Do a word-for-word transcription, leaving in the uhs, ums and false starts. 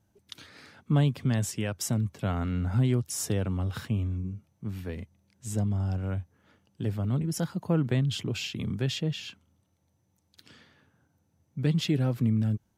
מייק מסי הפסנתרן, היוצר, מלחין וזמר לבנוני, בסך הכל בן שלושים ושש. בין שיריו נמנה